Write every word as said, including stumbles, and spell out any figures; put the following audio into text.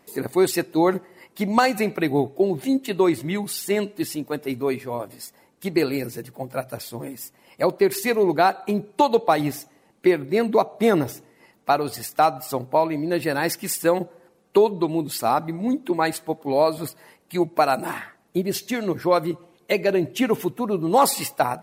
Foi o setor que mais empregou, com vinte e dois mil cento e cinquenta e dois jovens. Que beleza de contratações. É o terceiro lugar em todo o país, perdendo apenas para os estados de São Paulo e Minas Gerais, que são, todo mundo sabe, muito mais populosos que o Paraná. Investir no jovem é garantir o futuro do nosso estado.